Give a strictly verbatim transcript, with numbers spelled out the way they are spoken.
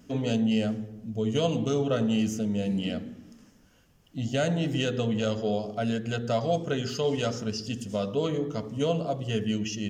у мяне, бо ён быў раней за мяне. І я не ведаў яго, але для таго прыйшоў я хрысціць вадою, каб ён аб'явіўся